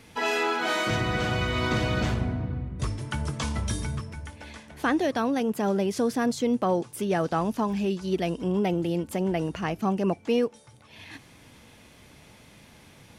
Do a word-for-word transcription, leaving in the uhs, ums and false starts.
反對黨領袖李蘇珊宣布，自由黨放棄二零五零年淨零排放嘅目標。